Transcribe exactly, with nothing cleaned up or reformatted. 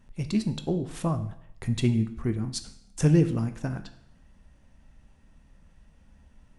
"It isn't all fun," continued Prudence, "to live like that."